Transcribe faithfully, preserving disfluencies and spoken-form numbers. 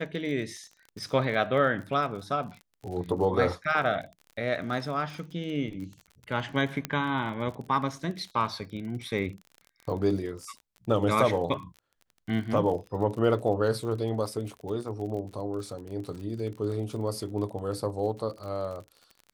aqueles escorregador inflável, sabe? O tobogã. Mas, cara, é, mas eu acho que, que eu acho que vai ficar, vai ocupar bastante espaço aqui, não sei. Então, beleza. Não, mas eu tá bom. Que... Uhum. Tá bom. Para uma primeira conversa eu já tenho bastante coisa, eu vou montar um orçamento ali, daí depois a gente numa segunda conversa volta a